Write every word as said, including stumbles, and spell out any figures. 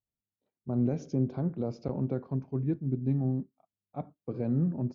Man lässt den Tanklaster unter kontrollierten Bedingungen abbrennen und